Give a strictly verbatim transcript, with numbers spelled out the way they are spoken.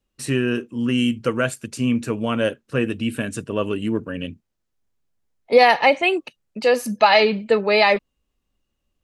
to lead the rest of the team to want to play the defense at the level that you were bringing? Yeah, I think just by the way I